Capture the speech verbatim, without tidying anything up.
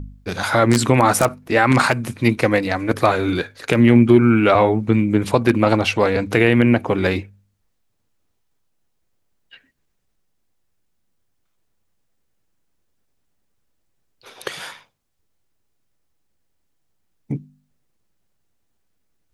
خميس جمعة سبت يا عم، حد اتنين كمان يا عم، نطلع ال- الكام يوم دول، او بن- بنفضي دماغنا شوية. انت جاي منك ولا ايه؟